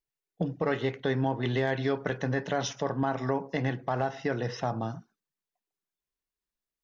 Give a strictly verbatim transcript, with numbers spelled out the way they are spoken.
Un proyecto inmobiliario pretende transformarlo en el Palacio Lezama.